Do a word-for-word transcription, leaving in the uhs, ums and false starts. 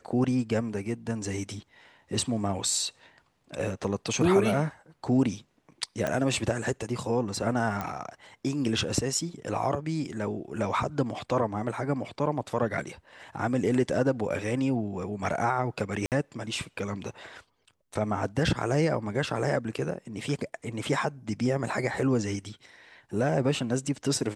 كوري جامدة جدا زي دي. اسمه ماوس. آه تلتاشر كوري. حلقة. كوري. يعني انا مش بتاع الحتة دي خالص. انا انجليش اساسي. العربي لو لو حد محترم عامل حاجة محترمة اتفرج عليها. عامل قلة ادب واغاني و- ومرقعة وكباريهات، ماليش في الكلام ده. فما عداش عليا او ما جاش عليا قبل كده ان في ان في حد بيعمل حاجة حلوة زي دي. لا يا باشا، الناس دي بتصرف